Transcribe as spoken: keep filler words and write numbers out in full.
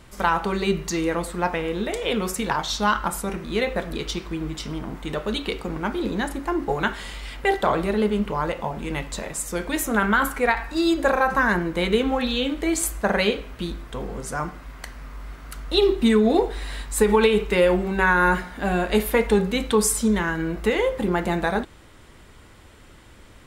strato leggero sulla pelle e lo si lascia assorbire per dieci quindici minuti, dopodiché con una velina si tampona per togliere l'eventuale olio in eccesso. E questa è una maschera idratante ed emoliente strepitosa. In più, se volete un uh, effetto detossinante prima di andare a